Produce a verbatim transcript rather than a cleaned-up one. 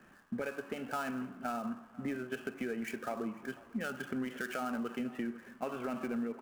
But at the same time, um, these are just a few that you should probably just, you know, just some research on and look into. I'll just run through them real